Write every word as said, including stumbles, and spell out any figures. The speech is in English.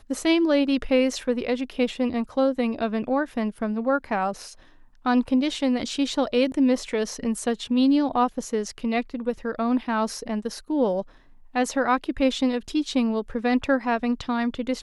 The same lady pays for the education and clothing of an orphan from the workhouse, on condition that she shall aid the mistress in such menial offices connected with her own house and the school, as her occupation of teaching will prevent her having time to discharge